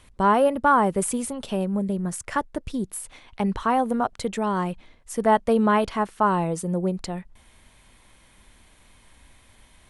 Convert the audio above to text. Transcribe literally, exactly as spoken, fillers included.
By and by the season came when they must cut the peats and pile them up to dry, so that they might have fires in the winter.